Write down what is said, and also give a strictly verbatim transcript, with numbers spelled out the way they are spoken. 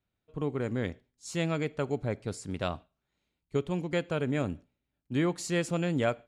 프로그램을 시행하겠다고 밝혔습니다. 교통국에 따르면 뉴욕시에서는 약